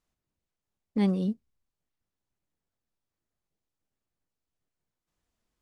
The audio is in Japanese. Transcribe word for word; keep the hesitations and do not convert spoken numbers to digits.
何？